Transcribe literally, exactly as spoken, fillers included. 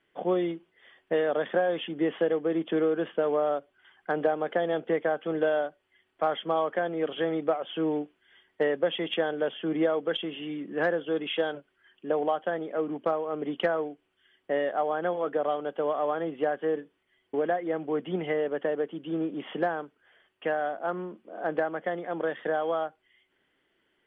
خۆی ڕێکخراوێکی بێسەرەوبەری تۆرۆریستەوە ئەندامەکانیان پێکاتون لە پاشماوەکانی ڕژێمی بەعس و بەشێکیان لە سووریا و بەشێکی هەرە زۆریشان لە وڵاتانی ئەوروپا و ئەمریکا و ئەوانەوە گەڕاونەتەوە ئەوانەی زیاتر وەلاییان بۆ دین هەیە بە تایبەتی دینی ئیسلام کە ئەم ئەندامەکانی ئەم ڕێکخراوە